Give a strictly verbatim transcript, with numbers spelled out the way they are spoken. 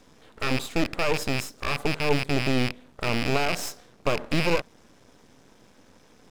Um, street price is oftentimes going to be um, less, but even